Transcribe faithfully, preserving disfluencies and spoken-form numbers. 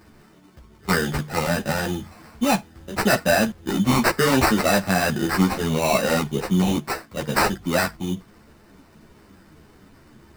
Here's the plant, and yeah, it's not bad. The, the experiences I've had is using raw egg with meat, like a sukiyaki.